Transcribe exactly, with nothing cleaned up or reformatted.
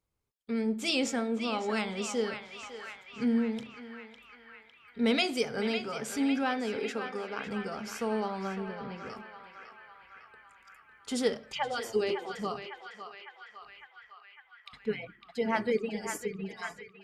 嗯，记忆深刻，我感觉是，嗯，梅梅姐的那个新专的有一首歌吧，那个 So Long London 那个，就是泰勒·斯威夫特，对，就他最近的新专。